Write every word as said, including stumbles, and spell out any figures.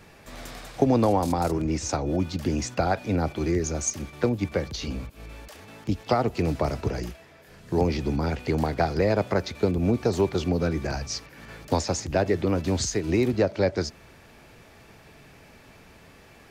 Como não amar unir saúde, bem-estar e natureza assim tão de pertinho? E claro que não para por aí. Longe do mar tem uma galera praticando muitas outras modalidades. Nossa cidade é dona de um celeiro de atletas